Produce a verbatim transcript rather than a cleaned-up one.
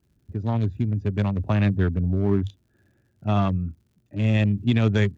As long as humans have been on the planet, there have been wars. Um, and, you know, the